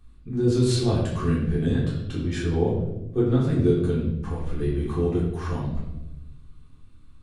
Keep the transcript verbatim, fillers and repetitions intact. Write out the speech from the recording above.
There's a slight crimp in it, to be sure, but nothing that can properly be called a crump.